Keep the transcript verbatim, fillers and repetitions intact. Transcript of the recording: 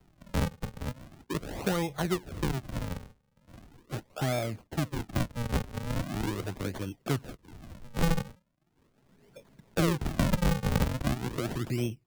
So I get to uh, people who have breaking this. And me.